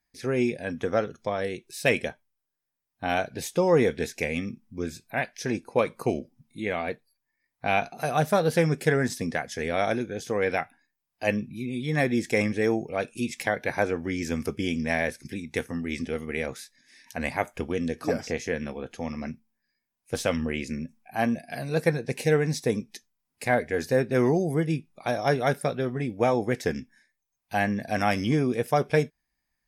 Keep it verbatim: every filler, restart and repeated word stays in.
three and developed by Sega. Uh, the story of this game was actually quite cool. You know, I, uh, I, I felt the same with Killer Instinct, actually. I, I looked at the story of that. And you, you know, these games, they all, like, each character has a reason for being there. It's a completely different reason to everybody else. And they have to win the competition yes. or the tournament for some reason. And and looking at the Killer Instinct characters, they they were all really, I, I, I felt they were really well written. And and I knew if I played